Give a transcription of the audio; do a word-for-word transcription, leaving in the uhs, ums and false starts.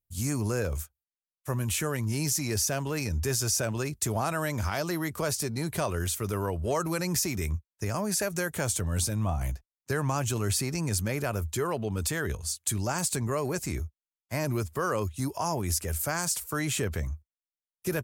you live. From ensuring easy assembly and disassembly to honoring highly requested new colors for their award-winning seating, they always have their customers in mind. Their modular seating is made out of durable materials to last and grow with you. And with Burrow, you always get fast, free shipping. Get up